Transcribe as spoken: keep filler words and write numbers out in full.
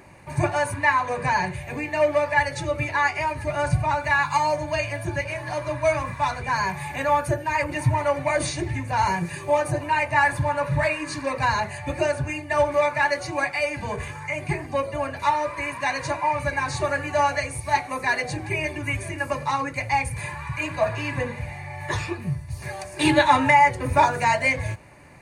For us now, Lord God. And we know, Lord God, that you will be I am for us, Father God, all the way into the end of the world, Father God. And on tonight, we just want to worship you, God. On tonight, God, I just want to praise you, Lord God, because we know, Lord God, that you are able and capable of doing all things, God, that your arms are not short and neither are they slack, Lord God, that you can do the exceeding above all we can ask, think, or even, even imagine, Father God, that